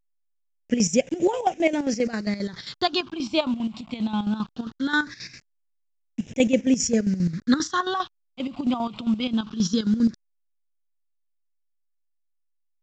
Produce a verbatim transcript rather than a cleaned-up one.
Plusieurs, ouais, mélanger bagay là. T'as que plusieurs monde qui étaient dans la rencontre là. T'as que plusieurs monde dans salle là. Et puis, qu'on a tombé dans plusieurs monde